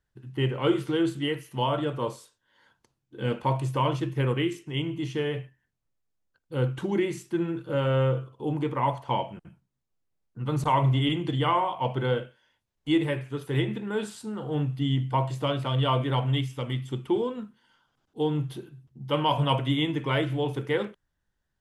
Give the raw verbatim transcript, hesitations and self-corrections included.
Der Auslöser jetzt war ja, dass äh, pakistanische Terroristen indische äh, Touristen äh, umgebracht haben. Und dann sagen die Inder, ja, aber äh, ihr hättet das verhindern müssen. Und die Pakistanis sagen, ja, wir haben nichts damit zu tun. Und dann machen aber die Inder gleichwohl Vergeltung.